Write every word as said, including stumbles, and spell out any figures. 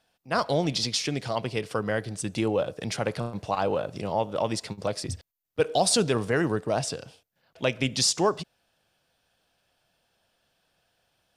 not only just extremely complicated for Americans to deal with and try to comply with, you know, all, the, all these complexities, but also they're very regressive. Like they distort people.